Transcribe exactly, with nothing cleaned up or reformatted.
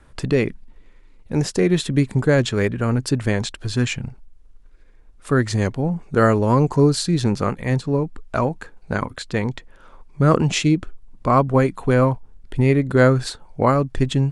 to date, and the state is to be congratulated on its advanced position. For example, there are long closed seasons on antelope, elk, now extinct, mountain sheep, bobwhite quail, pinnated grouse, wild pigeon,